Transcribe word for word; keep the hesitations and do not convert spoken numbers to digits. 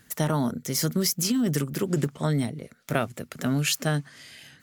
сторон. То есть вот мы с Димой друг друга дополняли, правда, потому что